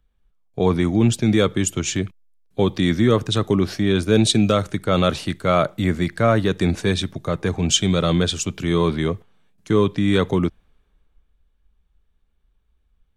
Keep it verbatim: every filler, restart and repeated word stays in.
οδηγούν στην διαπίστωση ότι οι δύο αυτές ακολουθίες δεν συντάχθηκαν αρχικά ειδικά για την θέση που κατέχουν σήμερα μέσα στο τριώδιο και ότι οι ακολουθίες